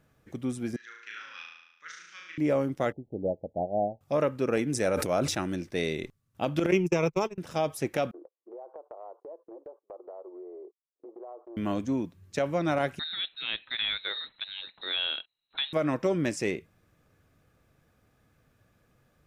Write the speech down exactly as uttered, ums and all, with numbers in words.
Quddus visit के अलावा personal family party से लियाकत आगा और अब्दुल रहीम ज़ियारतवाल शामिल थे। अब्दुल रहीम ज़ियारतवाल इंतखाब से कब लियाकत आगा में दस्तबरदार हुए। इजलास में मौजूद चौवन अराकीन नोटों में से